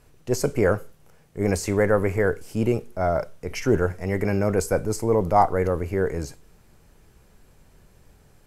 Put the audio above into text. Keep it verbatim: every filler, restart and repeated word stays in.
disappear. You're going to see right over here heating uh, extruder, and you're going to notice that this little dot right over here is